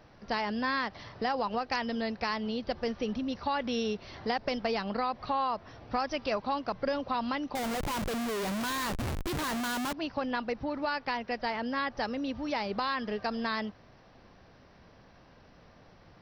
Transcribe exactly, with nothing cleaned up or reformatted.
กระจายอำนาจและหวังว่าการดำเนินการนี้จะเป็นสิ่งที่มีข้อดีและเป็นไปอย่างรอบคอบเพราะจะเกี่ยวข้องกับเรื่องความมั่นคงและความเป็นอยู่อย่างมากที่ผ่านมามักมีคนนำไปพูดว่าการกระจายอำนาจจะไม่มีผู้ใหญ่บ้านหรือกำนัน